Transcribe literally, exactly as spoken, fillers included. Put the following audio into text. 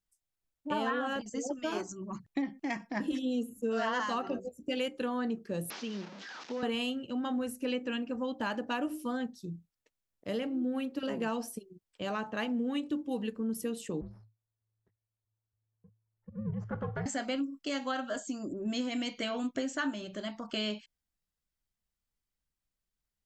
Ela, Palavras, isso ela toca. mesmo. Isso, ela toca Palavras. música eletrônica, sim. Porém, uma música eletrônica voltada para o funk. Ela é muito Isso. legal, sim. Ela atrai muito público nos seus shows. Isso que eu tô percebendo, porque agora, assim, me remeteu a um pensamento, né? Porque